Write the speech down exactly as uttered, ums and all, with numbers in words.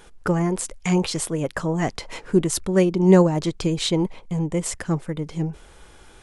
glanced anxiously at Colette, who displayed no agitation, and this comforted him.